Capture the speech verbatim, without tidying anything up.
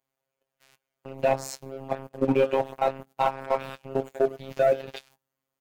Das mag wohl doch an Arachnophobie leiden.